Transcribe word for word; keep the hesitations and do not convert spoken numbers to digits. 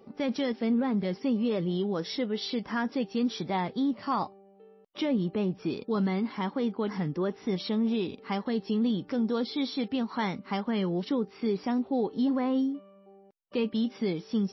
在这纷乱的岁月里，我是不是他最坚持的依靠？这一辈子我们还会过很多次生日，还会经历更多世事变幻，还会无数次相互依偎，给彼此信心。